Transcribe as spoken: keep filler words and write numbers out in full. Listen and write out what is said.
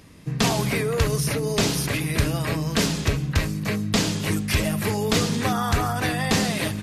Oh, you're so skilled. You care for the money.